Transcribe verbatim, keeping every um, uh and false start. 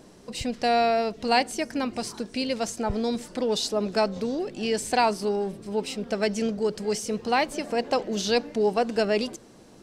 В общем-то, платья к нам поступили в основном в прошлом году, и сразу, в общем-то, в один год восемь платьев – это уже повод говорить